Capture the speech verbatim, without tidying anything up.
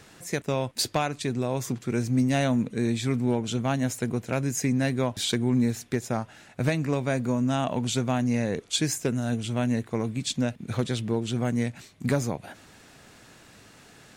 To wsparcie dla osób, które zmieniają źródło ogrzewania z tego tradycyjnego, szczególnie z pieca węglowego, na ogrzewanie czyste, na ogrzewanie ekologiczne, chociażby ogrzewanie gazowe.